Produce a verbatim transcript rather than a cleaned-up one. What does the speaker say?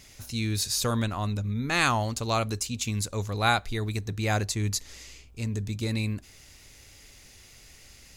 Matthew's Sermon on the Mount. A lot of the teachings overlap here. We get the Beatitudes in the beginning.